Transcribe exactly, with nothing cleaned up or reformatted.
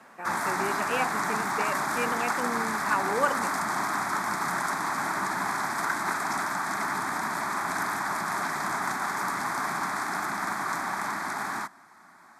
Aquela cerveja, é, porque, eles bebem, porque não é tão calor, né?